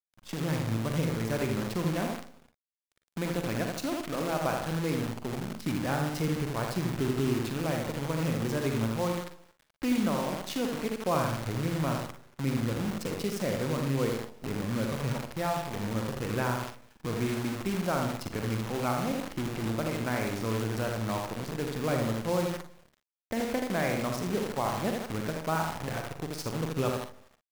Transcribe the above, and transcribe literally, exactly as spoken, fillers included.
chuyên ngành mối quan hệ với gia đình nói chung nhé. Mình cần phải nhắc trước đó là bản thân mình cũng chỉ đang trên cái quá trình từ từ chữa lành các mối quan hệ với gia đình mà thôi. Tuy nó chưa có kết quả, thế nhưng mà mình vẫn sẽ chia sẻ với mọi người để mọi người có thể học theo, để mọi người có thể làm. Bởi vì mình tin rằng chỉ cần mình cố gắng ấy, thì cái mối quan hệ này rồi dần dần nó cũng sẽ được chữa lành mà thôi. Cái cách này nó sẽ hiệu quả nhất với các bạn đã có cuộc sống độc lập.